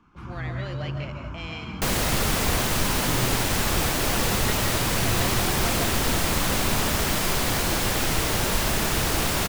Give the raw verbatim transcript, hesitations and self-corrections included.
before, and I really like it. And